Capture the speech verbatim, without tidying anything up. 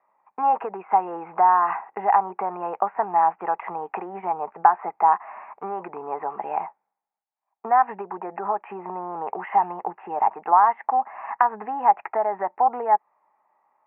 Niekedy sa jej zdá, že ani ten jej osemnásťročný kríženec Baseta nikdy nezomrie. Navždy bude dlhočíznými ušami utierať dlášku a zdvíhať k Tereze podliad